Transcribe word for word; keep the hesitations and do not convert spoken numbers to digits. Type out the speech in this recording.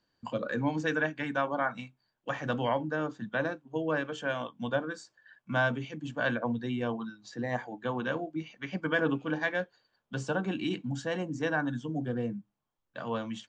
خلاص المهم سيد رايح جاي ده عبارة عن إيه؟ واحد أبوه عمدة في البلد وهو يا باشا مدرس، ما بيحبش بقى العمودية والسلاح والجو ده، وبيحب بلده وكل حاجة. بس راجل إيه، مسالم زيادة عن اللزوم وجبان. لا هو مش